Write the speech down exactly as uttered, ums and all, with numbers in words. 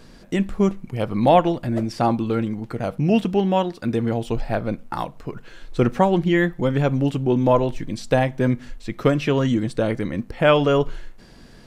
input, we have a model, and in sample learning we could have multiple models, and then we also have an output. So the problem here, when we have multiple models, you can stack them sequentially, you can stack them in parallel.